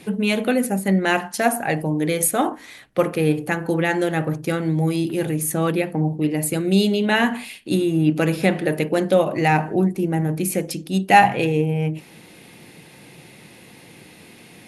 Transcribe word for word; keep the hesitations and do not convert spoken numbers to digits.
Los miércoles hacen marchas al Congreso porque están cobrando una cuestión muy irrisoria como jubilación mínima y, por ejemplo, te cuento la última noticia chiquita. eh,